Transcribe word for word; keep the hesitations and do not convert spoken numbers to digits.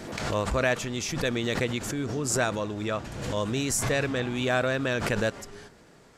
A karácsonyi sütemények egyik fő hozzávalója, a méz termelői ára emelkedett.